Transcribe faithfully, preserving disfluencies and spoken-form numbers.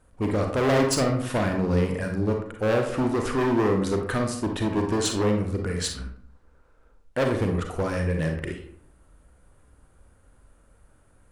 We got the lights on finally and looked all through the three rooms that constituted this wing of the basement. Everything was quiet and empty.